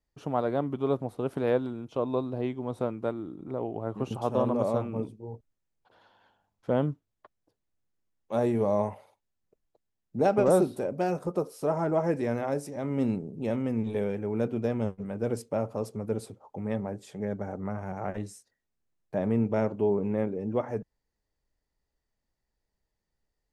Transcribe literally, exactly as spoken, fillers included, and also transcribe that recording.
مشهم على جنب دولت مصاريف العيال اللي ان شاء الله اللي هيجوا مثلا، ده ال- لو هيخش ان شاء حضانة الله، اه مثلا. مظبوط. فاهم. ايوه اه. لا بس بس. ت- بقى الخطط الصراحة الواحد يعني عايز يأمن يأمن ل- لولاده دايما المدارس بقى، خلاص المدارس الحكومية ما عادش جايبة همها، عايز تأمين برضه إن ال- الواحد